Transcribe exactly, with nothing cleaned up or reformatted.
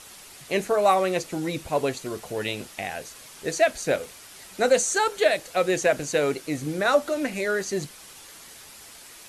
and for allowing us to republish the recording as this episode. Now, the subject of this episode is Malcolm Harris's